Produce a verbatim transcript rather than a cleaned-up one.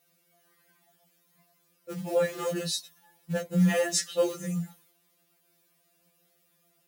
The boy noticed that the man's clothing